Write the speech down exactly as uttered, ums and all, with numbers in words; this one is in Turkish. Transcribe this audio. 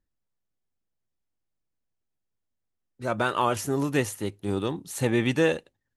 Ya ben Arsenal'ı destekliyordum. Sebebi de